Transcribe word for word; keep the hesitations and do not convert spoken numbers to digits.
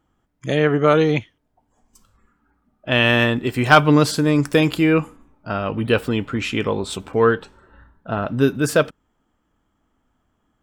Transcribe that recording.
Hey, everybody. And if you have been listening, thank you. Uh, we definitely appreciate all the support. Uh, th- this episode